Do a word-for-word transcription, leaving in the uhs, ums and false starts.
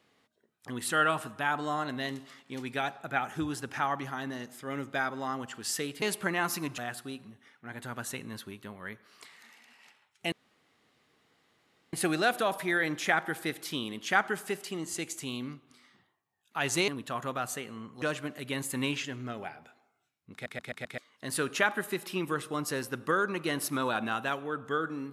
And we started off with Babylon, and then you know we got about who was the power behind the throne of Babylon, which was Satan. He is pronouncing a last week. We're not going to talk about Satan this week, don't worry. And so we left off here in chapter fifteen. In chapter fifteen and sixteen, Isaiah, and we talked about Satan, judgment against the nation of Moab. Okay, okay, okay, okay. And so chapter fifteen, verse one says, the burden against Moab. Now that word burden